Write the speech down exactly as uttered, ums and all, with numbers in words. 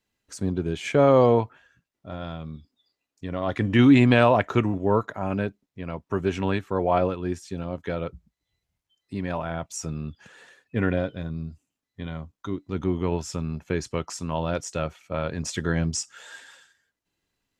me into this show. Um, you know, I can do email. I could work on it, you know, provisionally for a while at least. You know, I've got a, email apps and internet and, you know, go, the Googles and Facebooks and all that stuff, uh, Instagrams.